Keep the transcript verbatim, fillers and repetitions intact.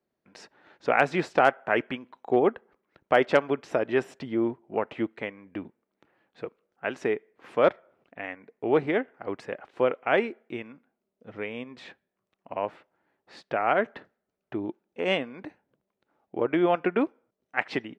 So as you start typing code, PyCharm would suggest you what you can do. So I'll say for, and over here I would say for I in range of start to end, what do you want to do? Actually,